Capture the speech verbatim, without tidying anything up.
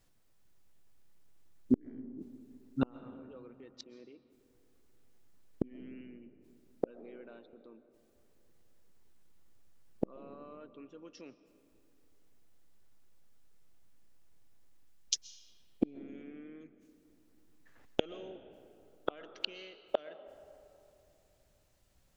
हाँ ज्योग्राफी अच्छी है मेरी। हम्म, बच गई बेटा आज तो तुम। अ, तुमसे पूछूं। हम्म, चलो। अर्थ के अर्थ